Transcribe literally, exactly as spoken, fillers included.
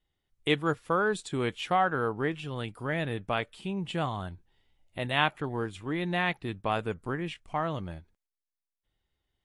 It refers to a charter originally granted by King John and afterwards reenacted by the British Parliament.